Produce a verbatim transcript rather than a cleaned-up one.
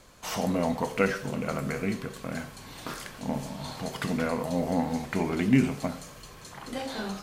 Former en cortège pour aller à la mairie, puis après on, on retournait, on, on retourne à l'église après. D'accord.